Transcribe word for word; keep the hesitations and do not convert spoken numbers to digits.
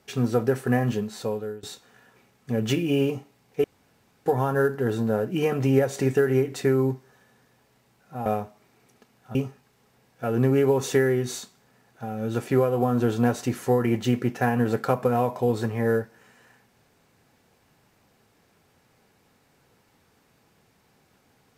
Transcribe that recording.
of different engines. So there's, you know, G E four hundred, there's an E M D S T thirty-eight two, uh, uh, the new Evo series, uh, there's a few other ones, there's an S T forty, a G P ten, there's a couple of alcohols in here.